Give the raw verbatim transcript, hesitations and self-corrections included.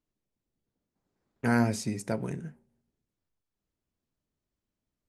Ah, sí, está buena.